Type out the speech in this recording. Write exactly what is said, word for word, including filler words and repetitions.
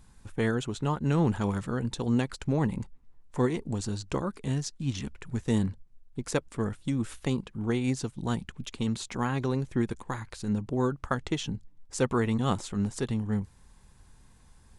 Affairs was not known, however, until next morning, for it was as dark as Egypt within, except for a few faint rays of light which came straggling through the cracks in the board partition separating us from the sitting room.